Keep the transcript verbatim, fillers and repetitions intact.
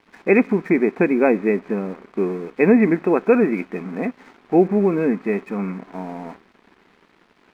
엘에프피 배터리가 이제 저 그 에너지 밀도가 떨어지기 때문에 그 부분을 이제 좀 어